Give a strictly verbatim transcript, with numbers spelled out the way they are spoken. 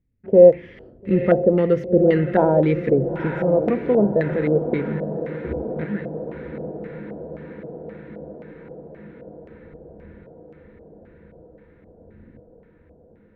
Che in qualche modo sperimentali e freschi. Sono troppo contenta di quel film.